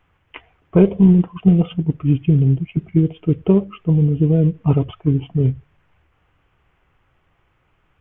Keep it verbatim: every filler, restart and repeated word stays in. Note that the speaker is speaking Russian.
Поэтому мы должны в особо позитивном духе приветствовать то, что мы называем «арабской весной».